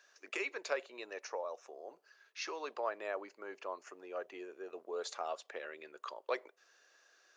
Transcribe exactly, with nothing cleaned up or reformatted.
Given taking in their trial form, surely by now we've moved on from the idea that they're the worst halves pairing in the comp. Like,